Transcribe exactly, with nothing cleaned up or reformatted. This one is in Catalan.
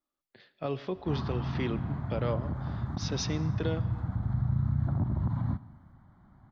El focus del film, però, se centra